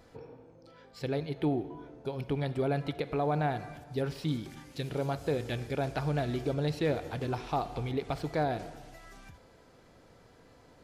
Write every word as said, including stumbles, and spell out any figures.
Selain itu, keuntungan jualan tiket perlawanan, jersey, cenderamata dan geran tahunan Liga Malaysia adalah hak pemilik pasukan.